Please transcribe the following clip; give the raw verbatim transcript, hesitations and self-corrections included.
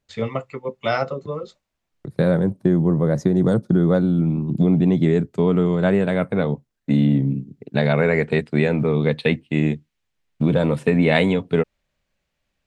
más que por plata o todo eso. Claramente por vacación igual, pero igual mm, uno tiene que ver todo lo, el área de la carrera, po. Y la carrera que estás estudiando, ¿cachai? Que dura, no sé, diez años, pero